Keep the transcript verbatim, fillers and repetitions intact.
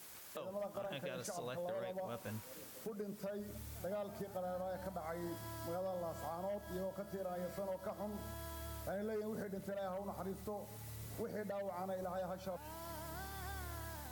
I gotta select the right weapon. ku dhintay dagaalkii qaraara ee ka dhacay magaalada Laascaanood iyo ka tiiraysan oo ka xun ay leeyahay wixii dhintay Ilaahay ha u naxariisto wixii dhaawacana Ilaahay ha shaafiyo